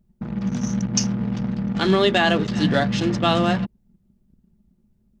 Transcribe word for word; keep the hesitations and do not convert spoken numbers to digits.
I'm really bad at with the directions, by the way.